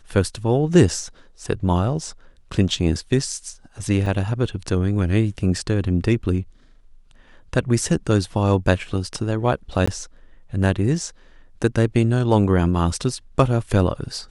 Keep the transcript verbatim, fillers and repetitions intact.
"First of all, this," said Miles, clenching his fists, as he had a habit of doing when anything stirred him deeply, "that we set those vile bachelors to their right place, and that is, that they be no longer our masters, but our fellows."